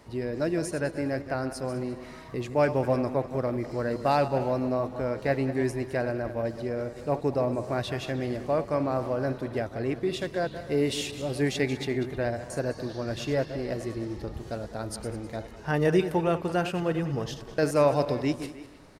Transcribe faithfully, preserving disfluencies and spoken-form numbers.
Nagyon szeretnének táncolni, és bajban vannak akkor, amikor egy bálban vannak, keringőzni kellene, vagy lakodalmak, más események alkalmával, nem tudják a lépéseket, és az ő segítségükre szeretünk volna sietni, ezért indítottuk el a tánckörünket. Hányadik foglalkozáson vagyunk most? Ez a hatodik.